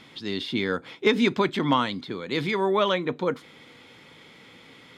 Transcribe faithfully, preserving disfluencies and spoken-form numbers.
this year if you put your mind to it, if you were willing to put